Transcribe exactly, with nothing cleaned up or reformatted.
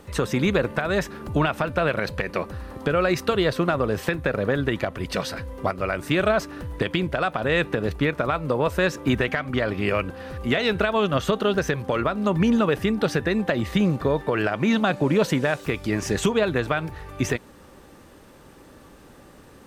y libertades una falta de respeto. Pero la historia es una adolescente rebelde y caprichosa. Cuando la encierras, te pinta la pared, te despierta dando voces y te cambia el guión. Y ahí entramos nosotros desempolvando mil novecientos setenta y cinco con la misma curiosidad que quien se sube al desván y se